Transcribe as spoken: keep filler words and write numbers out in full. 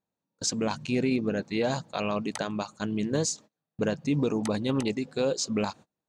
ke sebelah kiri berarti ya. Kalau ditambahkan minus berarti berubahnya menjadi ke sebelah